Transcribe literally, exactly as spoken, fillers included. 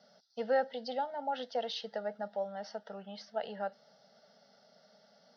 И вы определенно можете рассчитывать на полное сотрудничество и готовность